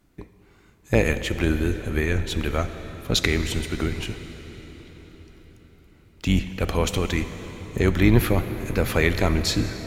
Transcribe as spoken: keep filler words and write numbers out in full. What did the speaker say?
er altid blevet ved at være, som det var fra skabelsens begyndelse. De, der påstår det, er jo blinde for, at der fra ældgammel tid